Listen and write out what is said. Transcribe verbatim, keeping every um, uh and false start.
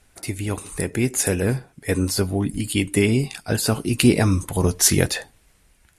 Aktivierung der B-Zelle werden sowohl IgD als auch IgM produziert.